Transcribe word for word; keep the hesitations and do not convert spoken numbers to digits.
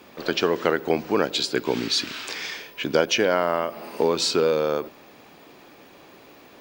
celor care compun aceste comisii. Și de aceea o să